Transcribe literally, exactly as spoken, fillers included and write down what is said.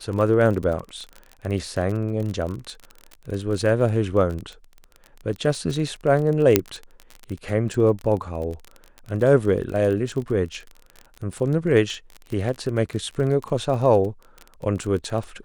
some other roundabouts, and he sang and jumped, as was ever his wont. But just as he sprang and leaped, he came to a bog-hole, and over it lay a little bridge, and from the bridge he had to make a spring across a hole onto a tuft